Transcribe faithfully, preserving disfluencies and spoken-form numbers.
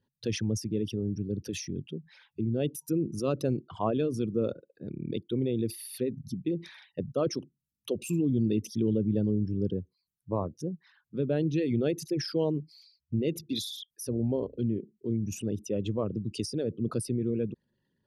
taşıması gereken oyuncuları taşıyordu. Ve United'ın zaten halihazırda McTominay ile Fred gibi daha çok topsuz oyunda etkili olabilen oyuncuları vardı. Ve bence United'ın şu an net bir savunma önü oyuncusuna ihtiyacı vardı. Bu kesin. Evet, bunu Casemiro ile